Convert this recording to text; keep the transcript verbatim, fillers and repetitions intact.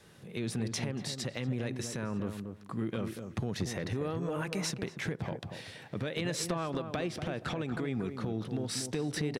It was an attempt to emulate the sound of, of Portishead, who are, I guess, a bit trip-hop, but in a style that bass player Colin Greenwood called more stilted